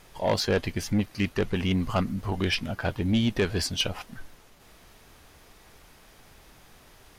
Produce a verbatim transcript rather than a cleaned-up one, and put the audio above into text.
auch auswärtiges Mitglied der Berlin-Brandenburgischen Akademie der Wissenschaften.